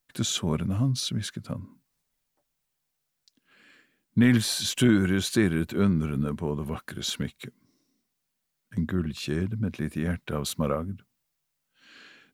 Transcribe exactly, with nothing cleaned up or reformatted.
til sårene hans, visket han. Nils Sture stirret undrende på det vakre smykket. En gullkjede med et lite hjerte av smaragd.